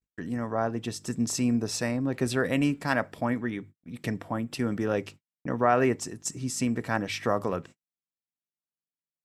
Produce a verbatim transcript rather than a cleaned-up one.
you know, Riley just didn't seem the same? Like, is there any kind of point where you, you can point to and be like, you know, Riley, it's it's he seemed to kind of struggle a bit?